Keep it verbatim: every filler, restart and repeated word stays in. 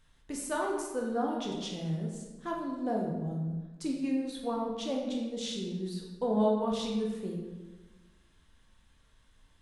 Besides the larger chairs, have a low one to use while changing the shoes or washing the feet.